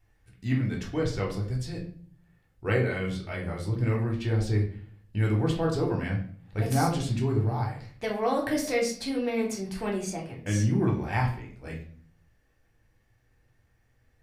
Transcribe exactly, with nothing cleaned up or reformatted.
even the twist, I was like, that's it. Right? I was I, I was looking over at you, I say, you know, the worst part's over, man. Like, it's, now just enjoy the ride. The roller coaster is two minutes and twenty seconds. And you were laughing. Like,